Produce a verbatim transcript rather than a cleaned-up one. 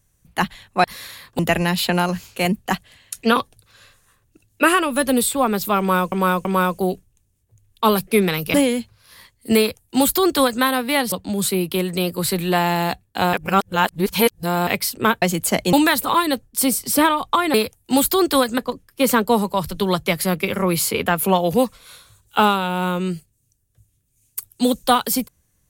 vai international-kenttä? No, mähän on vetänyt Suomessa varmaan, varmaan joku alle kymmenenkin. Niin. Niin musta tuntuu, että mä en ole vielä musiikilla niin kuin sillä mun mielestä aina, siis sehän on aina, musta tuntuu, että me kesän kohokohta tulla, tiedätkö, johonkin ruissiin tai flowhu. Ähm, mutta sit